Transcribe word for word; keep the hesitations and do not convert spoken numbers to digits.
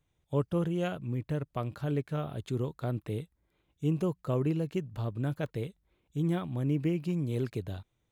Auto ᱨᱮᱭᱟᱜ metre ᱯᱟᱝᱠᱷᱟ ᱞᱮᱠᱟ ᱟᱹᱪᱩᱨᱚᱜ ᱠᱟᱱᱛᱮ ᱤᱧ ᱫᱚ ᱠᱟᱹᱣᱰᱤ ᱞᱟᱹᱜᱤᱫ ᱵᱷᱟᱵᱽᱱᱟ ᱠᱟᱛᱮ ᱤᱧᱟᱹᱜ ᱢᱟᱱᱤᱵᱮᱜ ᱤᱧ ᱧᱮᱞ ᱠᱮᱫᱟ ᱾